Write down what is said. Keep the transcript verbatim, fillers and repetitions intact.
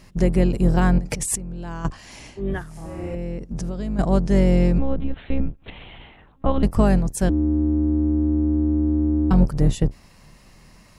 דגל איראן כסמלה. נכון. דברים מאוד מאוד יפים. אורלי כהן עוצר המוקדשת.